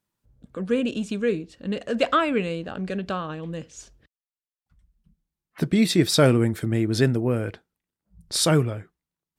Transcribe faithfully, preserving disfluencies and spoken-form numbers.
a really easy route. And it, the irony that I'm going to die on this. The beauty of soloing for me was in the word. Solo.